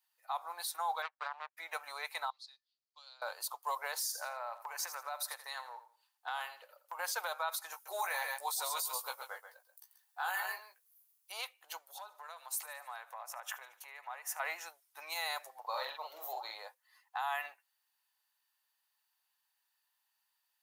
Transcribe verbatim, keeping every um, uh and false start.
आप लोगों ने सुना होगा हमें पी डब्ल्यू ए के नाम से, इसको प्रोग्रेस प्रोग्रेसिव वेब एप्स कहते हैं हम लोग। एंड प्रोग्रेसिव वेब एप्स के जो कोर है वो सर्विस वर्कर पे बैठता है। एंड एक जो बहुत बड़ा मसला है हमारे पास आजकल के, हमारी सारी जो दुनिया है वो मोबाइल पर मूव हो गई है। एंड